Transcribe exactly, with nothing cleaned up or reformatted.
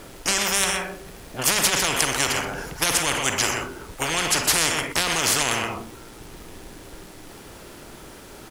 in there digital computer. That's what we do. We want to take Amazon